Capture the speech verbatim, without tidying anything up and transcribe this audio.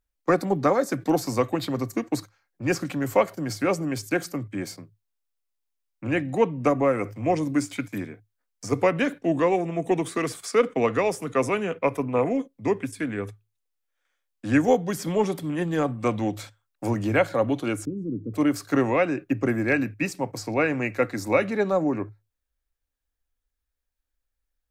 Поэтому давайте просто закончим этот выпуск несколькими фактами, связанными с текстом песен. Мне год добавят, может быть, четыре. За побег по Уголовному кодексу эр эс эф эс эр полагалось наказание от одного до пяти лет. Его, быть может, мне не отдадут. В лагерях работали цензоры, которые вскрывали и проверяли письма, посылаемые как из лагеря на волю,